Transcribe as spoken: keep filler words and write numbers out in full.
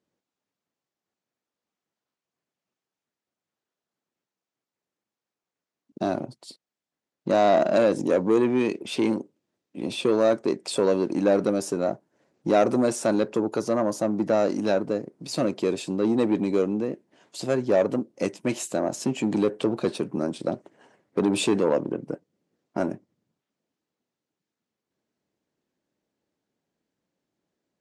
Evet. Ya, evet, ya, böyle bir şeyin, eee, şey olarak da etkisi olabilir. İleride mesela yardım etsen, laptopu kazanamasan bir daha ileride bir sonraki yarışında yine birini gördüğünde bu sefer yardım etmek istemezsin. Çünkü laptopu kaçırdın önceden. Böyle bir şey de olabilirdi. Hani